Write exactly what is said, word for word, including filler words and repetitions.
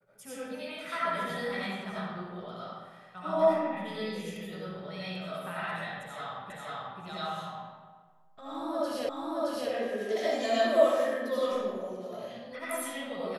就是因为它本身还挺像回国的，然后但是还是也是觉得国内的发展比较比较比较好。哦，确实，哦，确实是。哎，你的男朋友是做什么工作的呀？他其实我比较